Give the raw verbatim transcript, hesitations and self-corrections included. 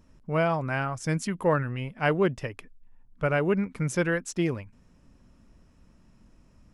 Well, now, since you corner me, I would take it, but I wouldn't consider it stealing.